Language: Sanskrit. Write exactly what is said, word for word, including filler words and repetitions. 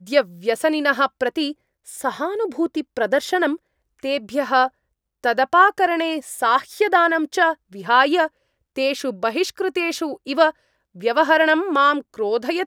मद्यव्यसनिनः प्रति सहानुभूतिप्रदर्शनं, तेभ्यः तदपाकरणे साह्यदानं च विहाय तेषु बहिष्कृतेषु इव व्यवहरणं मां क्रोधयति।